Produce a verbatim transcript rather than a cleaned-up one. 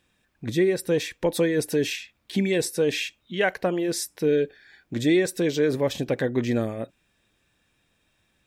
Gdzie jesteś, po co jesteś, kim jesteś, jak tam jest, gdzie jesteś, że jest właśnie taka godzina